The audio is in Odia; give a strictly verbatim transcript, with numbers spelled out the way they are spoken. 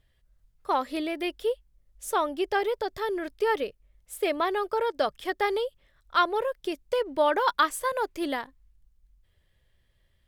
କହିଲେ ଦେଖି, ସଙ୍ଗୀତରେ ତଥା ନୃତ୍ୟରେ ସେମାନଙ୍କର ଦକ୍ଷତା ନେଇ ଆମର କେତେ ବଡ଼ ଆଶା ନଥିଲା!